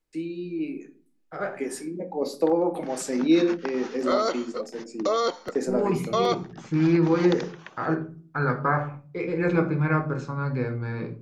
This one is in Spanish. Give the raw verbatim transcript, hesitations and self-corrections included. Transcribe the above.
sí, ah, que sí me costó como seguir eh, es One Piece, no sé si, si se lo ha Uy, visto. sí, sí, voy a, a la par. E- Eres la primera persona que me